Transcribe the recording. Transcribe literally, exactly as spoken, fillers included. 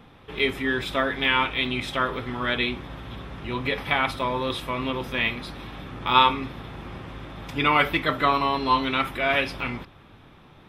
If you're starting out and you start with Moretti, you'll get past all those fun little things. Um, you know, I think I've gone on long enough, guys. I'm